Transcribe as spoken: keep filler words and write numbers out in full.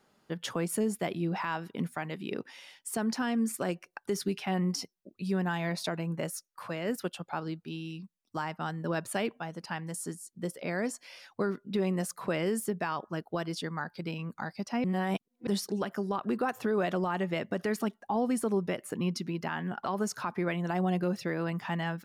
of choices that you have in front of you. Sometimes, like this weekend, you and I are starting this quiz, which will probably be live on the website by the time this is this airs. We're doing this quiz about like, what is your marketing archetype? And I, there's like a lot, we got through it, a lot of it, but there's like all these little bits that need to be done, all this copywriting that I want to go through and kind of